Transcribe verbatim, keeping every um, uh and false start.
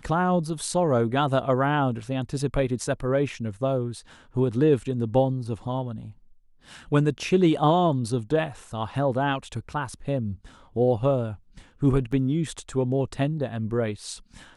Clouds of sorrow gather around at the anticipated separation of those who had lived in the bonds of harmony. When the chilly arms of death are held out to clasp him or her who had been used to a more tender embrace,